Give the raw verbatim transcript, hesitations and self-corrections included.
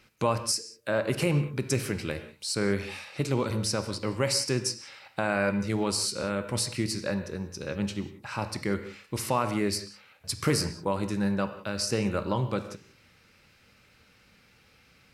But uh, it came a bit differently. So Hitler himself was arrested. Um, he was uh, prosecuted and, and eventually had to go for five years to prison. Well, he didn't end up uh, staying that long, but